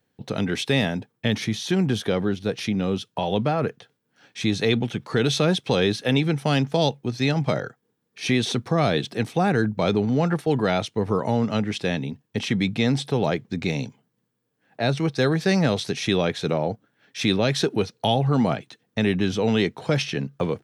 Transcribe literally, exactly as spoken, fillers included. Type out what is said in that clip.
to understand, and she soon discovers that she knows all about it. She is able to criticize plays and even find fault with the umpire. She is surprised and flattered by the wonderful grasp of her own understanding, and she begins to like the game. As with everything else that she likes at all, she likes it with all her might, and it is only a question of a